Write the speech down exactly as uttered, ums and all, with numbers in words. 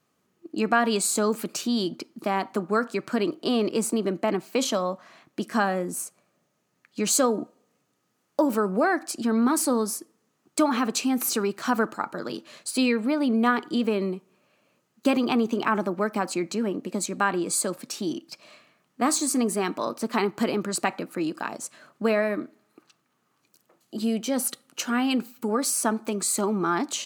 your body is so fatigued that the work you're putting in isn't even beneficial because you're so overworked, your muscles don't have a chance to recover properly. So you're really not even getting anything out of the workouts you're doing because your body is so fatigued. That's just an example to kind of put in perspective for you guys, where you just try and force something so much